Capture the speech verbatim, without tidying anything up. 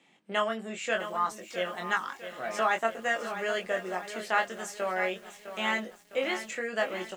knowing who should have lost it to and not. Right. So I thought that that was really good. We got two sides of the story. And it is true that Rachel